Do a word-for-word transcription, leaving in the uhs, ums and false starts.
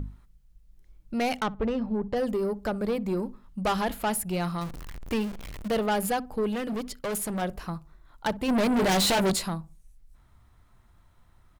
ਮੈਂ ਆਪਣੇ ਹੋਟਲ ਦਿਓ ਕਮਰੇ ਦਿਓ ਬਾਹਰ ਫਸ ਗਿਆ ਹਾਂ ਤੇ ਦਰਵਾਜ਼ਾ ਖੋਲ੍ਹਣ ਵਿੱਚ ਅਸਮਰੱਥ ਹਾਂ ਅਤੇ ਮੈਂ ਨਿਰਾਸ਼ਾ ਵਿੱਚ ਹਾਂ।